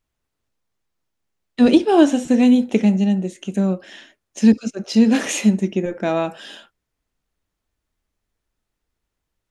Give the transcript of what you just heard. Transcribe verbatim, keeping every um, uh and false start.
でも今はさすがにって感じなんですけど、それこそ中学生ん時とかは